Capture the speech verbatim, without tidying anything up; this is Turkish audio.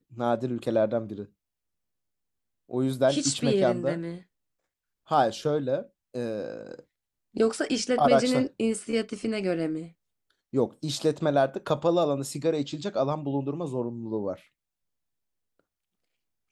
Nadir ülkelerden biri. O yüzden iç Hiçbir yerinde mekanda mi? hayır şöyle e, Yoksa araçla işletmecinin inisiyatifine göre mi? yok işletmelerde kapalı alanda sigara içilecek alan bulundurma zorunluluğu var.